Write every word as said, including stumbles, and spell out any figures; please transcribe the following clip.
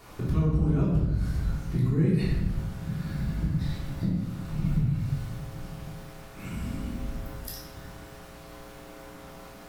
the PowerPoint up. Be great.